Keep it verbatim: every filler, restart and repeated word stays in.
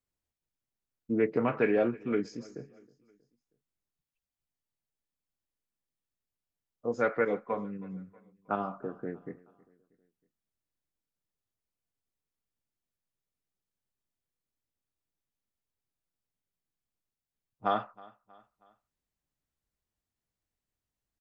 ¿Y de qué material lo hiciste? O sea, pero con... Ah, ok, ok, ok. Ah,